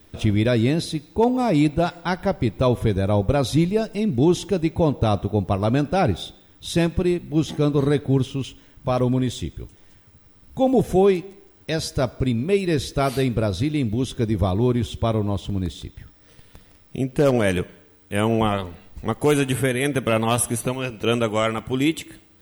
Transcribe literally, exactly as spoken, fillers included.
Itiraiense com a ida à capital federal Brasília em busca de contato com parlamentares, sempre buscando recursos para o município. Como foi esta primeira estada em Brasília em busca de valores para o nosso município? Então, Hélio, é uma, uma coisa diferente para nós que estamos entrando agora na política.